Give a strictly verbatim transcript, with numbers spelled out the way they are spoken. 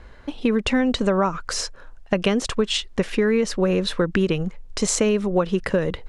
He returned to the rocks, against which the furious waves were beating, to save what he could.